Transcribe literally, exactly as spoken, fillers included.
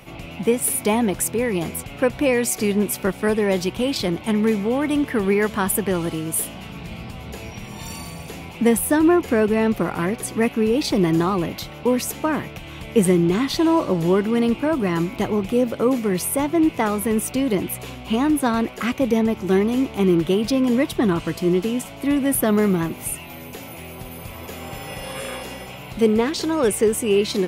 This STEM experience prepares students for further education and rewarding career possibilities. The Summer Program for Arts, Recreation and Knowledge, or SPARK, is a national award-winning program that will give over seven thousand students hands-on academic learning and engaging enrichment opportunities through the summer months. The National Association